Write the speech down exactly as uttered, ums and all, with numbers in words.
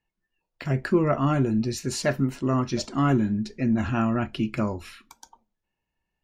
Kaikoura Island is the seventh largest island in the Hauraki Gulf.